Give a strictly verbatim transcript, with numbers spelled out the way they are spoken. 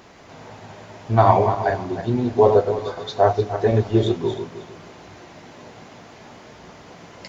Now I am blaming what I would have started ten years ago.